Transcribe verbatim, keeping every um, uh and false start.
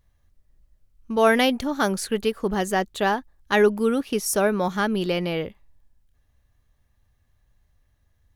বৰ্ণাঢ্য সাংস্কৃতিক শোভাযাত্ৰা আৰু গুৰু শিষ্যৰ মহামিলেনেৰ